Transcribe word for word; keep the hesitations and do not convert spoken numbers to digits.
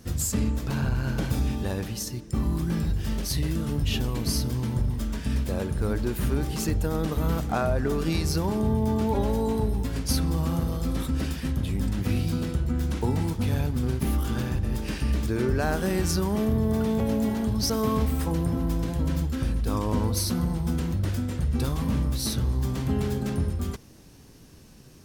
C'est pas, la vie s'écoule sur une chanson d'alcool de feu qui s'éteindra à l'horizon. Au soir d'une vie au calme frais de la raison, enfants, dansons, dansons.